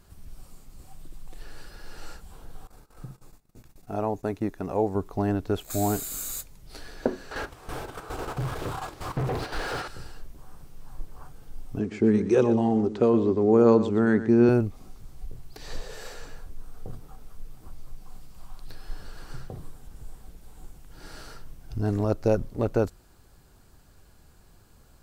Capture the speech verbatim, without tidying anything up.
I don't think you can over clean at this point. Make sure you get along the toes of the welds very good. And then let that let that